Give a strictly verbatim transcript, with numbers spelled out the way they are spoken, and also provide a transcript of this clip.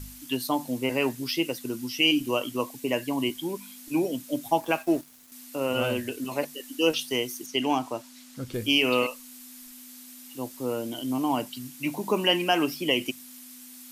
de sang qu'on verrait au boucher, parce que le boucher, il doit, il doit couper la viande et tout. Nous, on, on prend que la peau. Euh, ouais. le, le reste de la bidoche, c'est, c'est, c'est loin, quoi. Okay. Et euh, donc, euh, non, non. Et puis, du coup, comme l'animal aussi, il a été